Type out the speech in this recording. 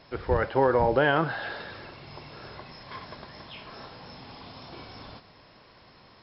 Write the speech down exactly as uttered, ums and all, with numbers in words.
before I tore it all down.